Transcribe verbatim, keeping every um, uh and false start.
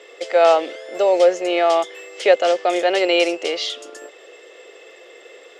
dolgozni a fiatalok, amivel nagyon érint és